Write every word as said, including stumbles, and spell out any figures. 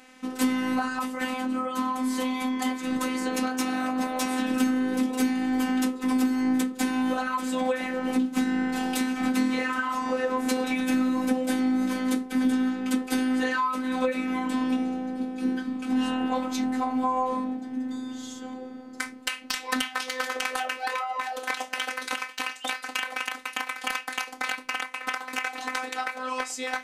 My friends are all saying that you're wasting my time too. I'm so waiting, yeah, I'll wait for you. Say I'll be waiting, so won't you come home soon? Yeah.